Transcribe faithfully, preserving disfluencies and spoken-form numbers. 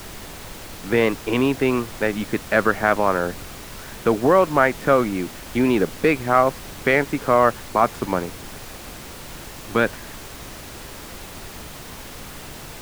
than anything that you could ever have on earth. The world might tell you you need a big house, fancy car, lots of money. But